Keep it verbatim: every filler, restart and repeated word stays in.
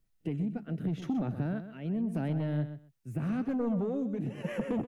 der liebe André Schumacher einen seiner sagenumwogenen